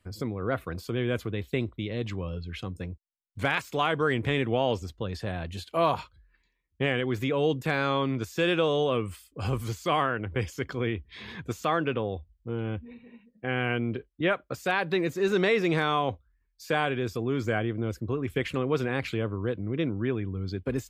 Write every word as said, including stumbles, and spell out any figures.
a similar reference. So maybe that's what they think the edge was or something. Vast library and painted walls this place had. Just, oh, man, it was the old town, the citadel of, of the Sarn, basically. The Sarndidal. Uh, and, yep, a sad thing. It's, it's amazing how sad it is to lose that, even though it's completely fictional. It wasn't actually ever written. We didn't really lose it, but it's